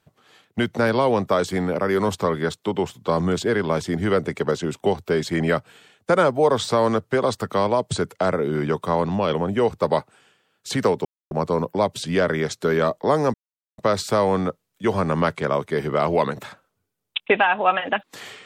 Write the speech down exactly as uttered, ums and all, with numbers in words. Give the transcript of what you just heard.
Nyt näin lauantaisin Radio Nostalgiasta tutustutaan myös erilaisiin hyväntekeväisyyskohteisiin ja tänään vuorossa on Pelastakaa lapset ry, joka on maailman johtava sitoutumaton lapsijärjestö ja langan päässä on Johanna Mäkelä. Oikein hyvää huomenta. Hyvää huomenta.